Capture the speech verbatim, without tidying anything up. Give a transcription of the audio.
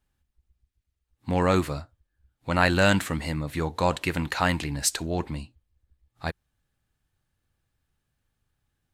Moreover, when I learned from him of your God-given kindliness toward me,